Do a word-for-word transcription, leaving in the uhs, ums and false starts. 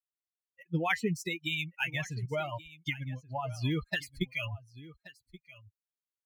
The Washington State game, I guess, as well, given what Wazoo has become.